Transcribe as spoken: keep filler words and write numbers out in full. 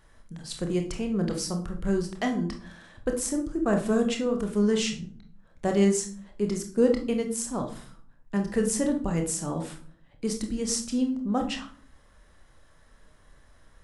as for the attainment of some proposed end, but simply by virtue of the volition. That is, it is good in itself, and considered by itself is to be esteemed much higher